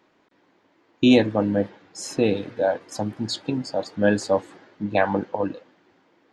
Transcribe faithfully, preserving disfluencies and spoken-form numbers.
Here one might say that something stinks or smells of camel oil.